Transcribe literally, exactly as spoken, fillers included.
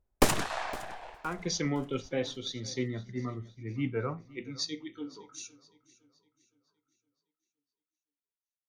Anche se molto spesso si insegna prima lo stile libero ed in seguito il dorso.